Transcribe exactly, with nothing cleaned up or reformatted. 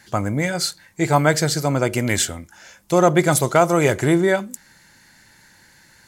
πανδημίας, είχαμε έξαρση των μετακινήσεων. Τώρα μπήκαν στο κάδρο η ακρίβεια